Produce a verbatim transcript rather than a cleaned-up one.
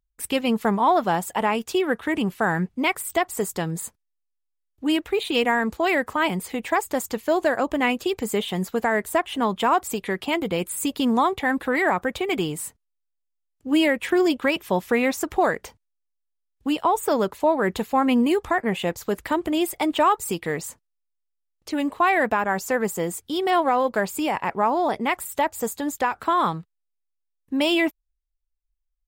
Thanksgiving from all of us at I T recruiting firm Next Step Systems. We appreciate our employer clients who trust us to fill their open I T positions with our exceptional job seeker candidates seeking long-term career opportunities. We are truly grateful for your support. We also look forward to forming new partnerships with companies and job seekers. To inquire about our services, email Raul Garcia at raul at next step systems dot com. May your